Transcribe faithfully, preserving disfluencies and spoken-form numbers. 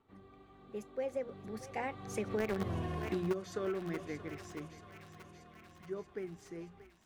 Después de buscar, se fueron. Y yo solo me regresé. Yo pensé